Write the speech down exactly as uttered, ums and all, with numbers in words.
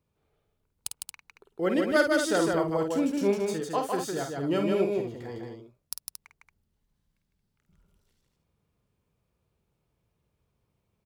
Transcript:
Onipa bi hyɛ mpaboa tuntum te ɔfisi akonnwa mu kenkan.